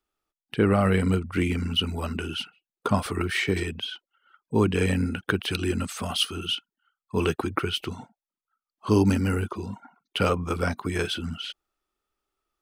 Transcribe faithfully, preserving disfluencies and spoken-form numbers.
terrarium of dreams and wonders, coffer of shades, ordained cotillion of phosphors, or liquid crystal, homey miracle, tub of acquiescence.